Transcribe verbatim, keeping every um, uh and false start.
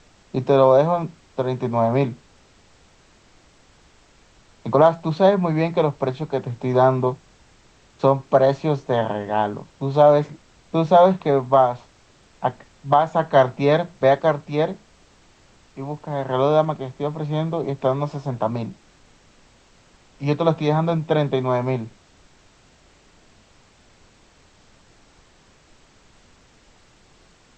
y te lo dejo en treinta y nueve mil. Nicolás, tú sabes muy bien que los precios que te estoy dando son precios de regalo. Tú sabes, tú sabes que vas a, vas a Cartier, ve a Cartier y buscas el reloj de dama que estoy ofreciendo y está dando sesenta mil. Y yo te lo estoy dejando en treinta y nueve mil.